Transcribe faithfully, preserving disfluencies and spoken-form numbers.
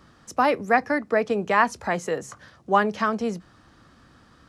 Despite record-breaking gas prices, one county's